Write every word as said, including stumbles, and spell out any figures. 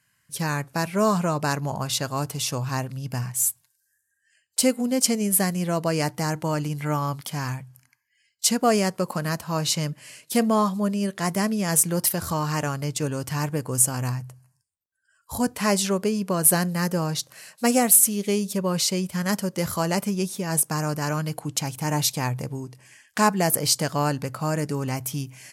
کرد و راه را بر معاشقات شوهر می بست. چگونه چنین زنی را باید در بالین رام کرد؟ چه باید بکند هاشم که ماه منیر قدمی از لطف خواهرانه جلوتر بگذارد؟ خود تجربه‌ای با زن نداشت مگر صیغه‌ای که با شیطنت و دخالت یکی از برادران کوچکترش کرده بود قبل از اشتغال به کار دولتی